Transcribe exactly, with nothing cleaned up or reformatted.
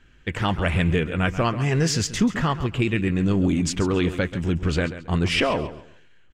to comprehend it. And I thought, man, this is too complicated and in the weeds to really effectively present on the show.